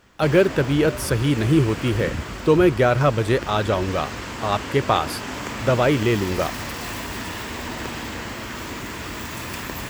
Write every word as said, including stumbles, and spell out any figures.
اگر طبیعت صحیح نہیں ہوتی ہے تو میں گیارہ بجے آ جاؤں گا آپ کے پاس، دوائی لے لوں گا۔